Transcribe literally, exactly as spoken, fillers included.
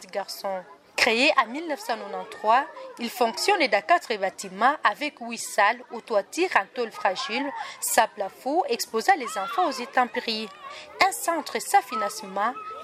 Garçon. Créé en mille neuf cent quatre-vingt-treize, il fonctionne dans quatre bâtiments avec huit salles aux toitures en tôle fragile, sable à fou, exposant les enfants aux intempéries. Un centre sans financement